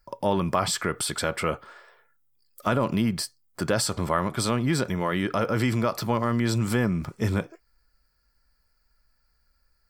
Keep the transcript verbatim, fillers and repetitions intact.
all in bash scripts, et cetera, I don't need the desktop environment because I don't use it anymore. I've even got to the point where I'm using Vim in it.